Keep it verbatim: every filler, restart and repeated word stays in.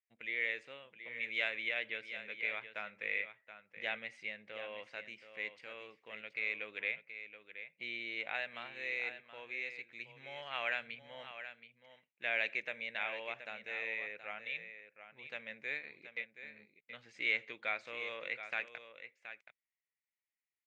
cumplir eso con mi día a día, yo siento que bastante ya me siento satisfecho con lo que logré. Y además del hobby de ciclismo, ahora mismo, la verdad que también hago bastante de running, justamente. eh, No sé si es tu caso exacto.